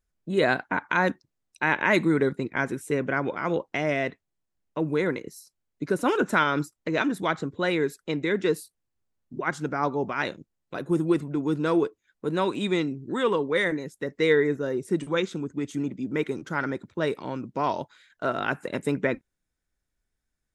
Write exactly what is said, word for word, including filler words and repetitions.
Yeah, I, I I agree with everything Isaac said, but I will I will add awareness, because some of the times, like, I'm just watching players and they're just watching the ball go by them, like with with with no with no even real awareness that there is a situation with which you need to be making trying to make a play on the ball. Uh, I, th- I think back